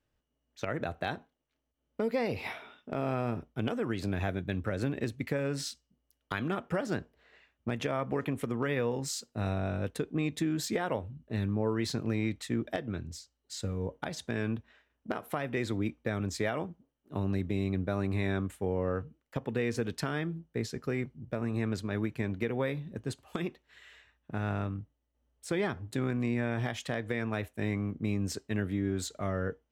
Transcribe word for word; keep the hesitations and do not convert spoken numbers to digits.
Sorry about that. Okay, uh, another reason I haven't been present is because I'm not present. My job working for the Rails uh, took me to Seattle and more recently to Edmonds. So I spend about five days a week down in Seattle, only being in Bellingham for a couple days at a time. Basically, Bellingham is my weekend getaway at this point. Um, so yeah, doing the uh, hashtag van life thing means interviews are